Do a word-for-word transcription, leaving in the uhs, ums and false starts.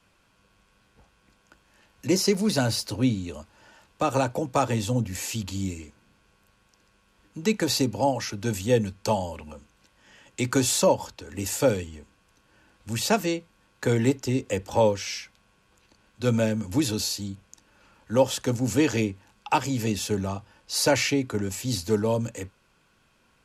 Laissez-vous instruire par la comparaison du figuier. Dès que ses branches deviennent tendres et que sortent les feuilles, vous savez que l'été est proche. De même, vous aussi, lorsque vous verrez arriver cela, sachez que le Fils de l'homme est